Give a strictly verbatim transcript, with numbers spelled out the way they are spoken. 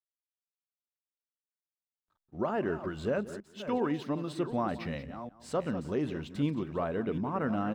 Ryder presents Stories from the Supply Chain. Southern Glazers teamed with Ryder to modernize